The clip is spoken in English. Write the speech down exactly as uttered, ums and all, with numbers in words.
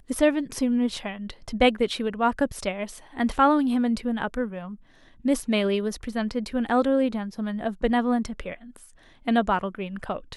The servant soon returned, to beg that she would walk upstairs, and following him into an upper room, Miss Maylie was presented to an elderly gentleman of benevolent appearance, in a bottle-green coat.